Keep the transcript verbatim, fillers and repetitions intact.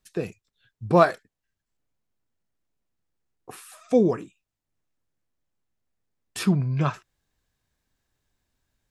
thing. But forty to nothing.